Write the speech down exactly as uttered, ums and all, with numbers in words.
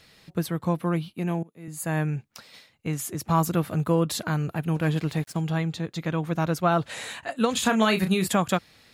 His recovery, you know, is um, is is positive and good, and I've no doubt it'll take some time to, to get over that as well. Uh, Lunchtime Live at Newstalk.